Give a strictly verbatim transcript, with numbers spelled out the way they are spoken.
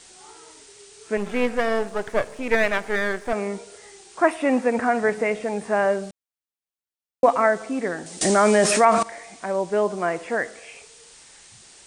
When Jesus looks at Peter and after some questions and conversation says, "You are Peter, and on this rock I will build my church."